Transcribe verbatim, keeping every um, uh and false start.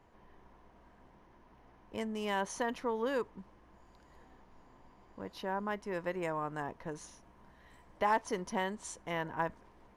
in the uh, central loop, which uh, I might do a video on that because that's intense, and I've